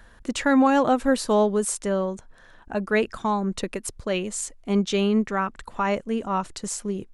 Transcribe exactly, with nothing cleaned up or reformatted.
The turmoil of her soul was stilled. A great calm took its place, and Jane dropped quietly off to sleep.